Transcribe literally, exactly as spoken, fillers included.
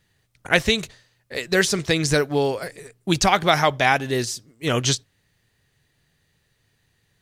I think there's some things that will, we talk about how bad it is, you know, just